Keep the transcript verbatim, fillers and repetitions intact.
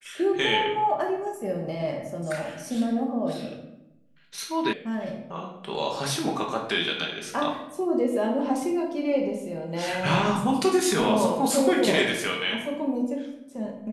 空港へえ。もありますよね。その島の方に。そうで、はい。あとは橋もかかってるじゃないですか。あ、そうです。あの橋が綺麗ですよね。ああ、本当ですよ。あそこそう、そうすごい綺麗ですそう。よね。あそこめちゃくちゃ